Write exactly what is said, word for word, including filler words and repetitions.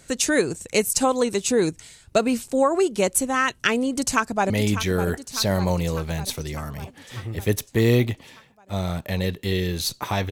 The truth. It's totally the truth. But before we get to that, I need to talk about a major about it, ceremonial about it, events for the Army. Mm-hmm. If it's big uh, and it is high